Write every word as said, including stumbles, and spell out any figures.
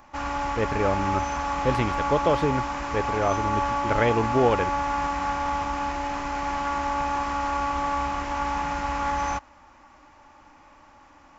Petri on Helsingistä kotoisin. Petri on asunut nyt reilun vuoden